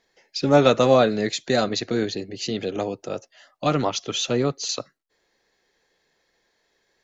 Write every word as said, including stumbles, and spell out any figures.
See on väga tavaline ja üks peamisi põhjuseid, miks inimesed lahutavad. Armastus sai otsa.